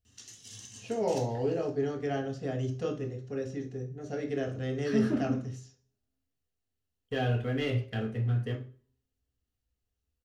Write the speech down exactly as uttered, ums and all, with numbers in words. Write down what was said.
Yo hubiera opinado que era, no sé, Aristóteles, por decirte. No sabía que era René Descartes. Claro, René Descartes, Mateo.